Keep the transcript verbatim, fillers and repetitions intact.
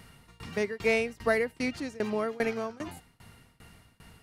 Bigger games, brighter futures, and more winning moments?